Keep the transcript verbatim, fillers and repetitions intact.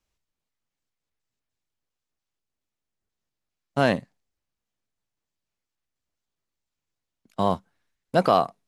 はい。あ、なんか、